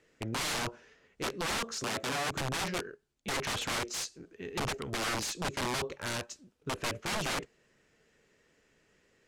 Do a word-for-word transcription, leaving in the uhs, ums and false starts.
Now, it looks like now you can measure interest rates in different ways. We can look at the Fed funds rate.